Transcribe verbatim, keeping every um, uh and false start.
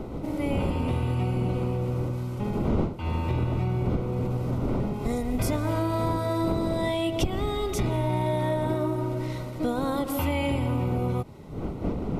And I can't help but feel